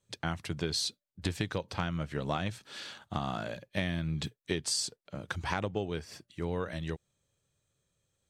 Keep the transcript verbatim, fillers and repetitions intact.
after this difficult time of your life, uh, and it's uh, compatible with your and your